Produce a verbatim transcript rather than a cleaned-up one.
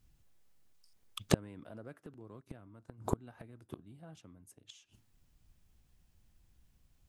تمام، انا بكتب وراكي عامة كل حاجة بتقوليها عشان ما انساش.